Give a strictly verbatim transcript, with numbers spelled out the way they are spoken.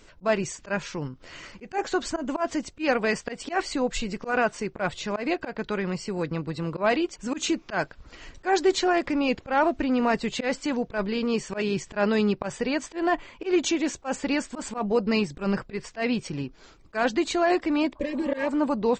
Борис Страшун. Итак, собственно, двадцать первая статья Всеобщей декларации прав человека, о которой мы сегодня будем говорить, звучит так. Каждый человек имеет право принимать участие в управлении своей страной непосредственно или через посредство свободно избранных представителей. Каждый человек имеет право равного доступа